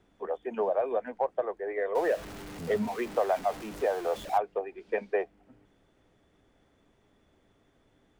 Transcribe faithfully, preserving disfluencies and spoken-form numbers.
Pero sin lugar a dudas, no importa lo que diga el gobierno. Hemos visto las noticias de los altos dirigentes